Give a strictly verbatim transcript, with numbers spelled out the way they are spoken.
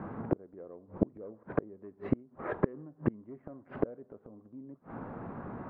które biorą udział w tej edycji, w tym pięćdziesiąt cztery to są gminy